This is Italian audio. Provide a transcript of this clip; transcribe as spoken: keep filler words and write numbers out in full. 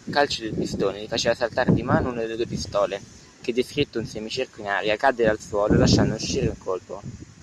Calcio del pistone li faceva saltare di mano una delle due pistole, che, descritto un semicirco in aria, cadde al suolo lasciando uscire il colpo.